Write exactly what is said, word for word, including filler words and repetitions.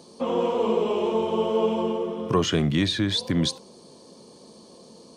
Προσεγγίσεις στη μυστική